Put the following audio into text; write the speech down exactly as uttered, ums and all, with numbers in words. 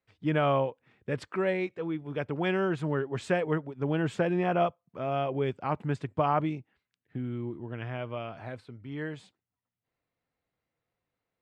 you know, that's great that we we got the winners and we're we're set. We're the winners setting that up uh, with Optimistic Bobby, who we're gonna have uh, have some beers.